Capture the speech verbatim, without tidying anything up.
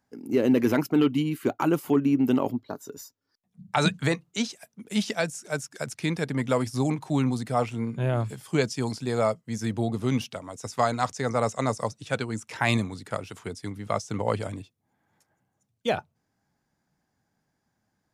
ja in der Gesangsmelodie für alle Vorliebenden auch ein Platz ist. Also wenn ich, ich als, als, als Kind hätte mir, glaube ich, so einen coolen musikalischen ja. Früherziehungslehrer wie Sebo gewünscht damals. Das war in den achtzigern, sah das anders aus. Ich hatte übrigens keine musikalische Früherziehung. Wie war es denn bei euch eigentlich? Ja.